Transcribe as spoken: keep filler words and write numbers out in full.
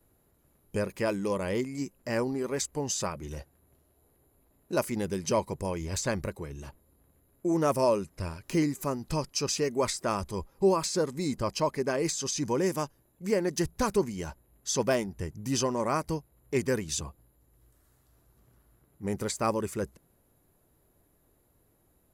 perché allora egli è un irresponsabile. La fine del gioco poi è sempre quella. Una volta che il fantoccio si è guastato o ha servito a ciò che da esso si voleva, viene gettato via, sovente disonorato e deriso. Mentre stavo riflettendo